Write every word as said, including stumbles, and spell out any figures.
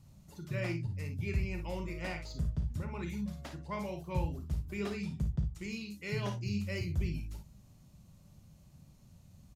today and get in on the action. Remember to use the promo code BELIEVE, B L E A V.